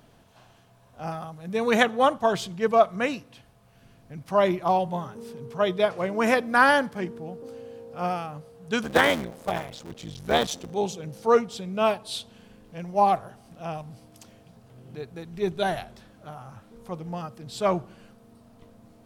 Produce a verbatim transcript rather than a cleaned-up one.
Um, and then we had one person give up meat and pray all month and prayed that way. And we had nine people uh, do the Daniel fast, which is vegetables and fruits and nuts and water, um, that, that did that uh, for the month. And so